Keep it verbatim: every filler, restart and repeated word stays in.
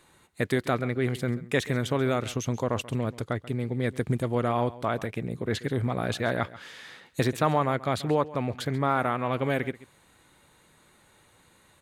Että yhtäältä niin kuin ihmisten keskeinen solidaarisuus on korostunut, että kaikki niin kuin miettii, että miten voidaan auttaa etenkin niin kuin riskiryhmäläisiä. Ja, ja sitten samaan aikaan se luottamuksen määrä on aika merkittävä.